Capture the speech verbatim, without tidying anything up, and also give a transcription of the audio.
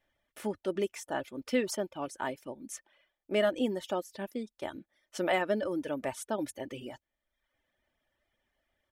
Fotoblixtar från tusentals iPhones, medan innerstadstrafiken, som även under de bästa omständigheter